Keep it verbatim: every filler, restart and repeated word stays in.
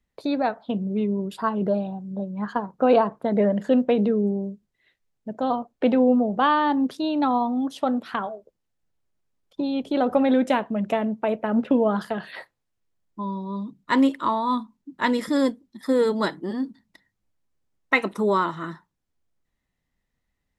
ที่แบบเห็นวิวชายแดนอะไรเงี้ยค่ะก็อยากจะเดินขึ้นไปดูแล้วก็ไปดูหมู่บ้านพี่น้องชนเผ่าที่ที่เราก็ไม่รู้จักเหมือนกันไปตามทัวร์ค่ะอ๋ออันนี้อ๋ออันนี้คือคือเหมือนไปกับทัวร์เหรอคะ